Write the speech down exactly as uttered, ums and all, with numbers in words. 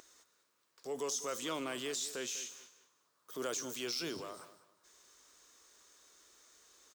Błogosławiona jesteś, któraś uwierzyła.